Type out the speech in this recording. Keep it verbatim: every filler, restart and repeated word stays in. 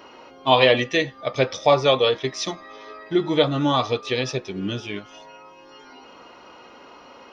En réalité, après trois heures de réflexion, le gouvernement a retiré cette mesure.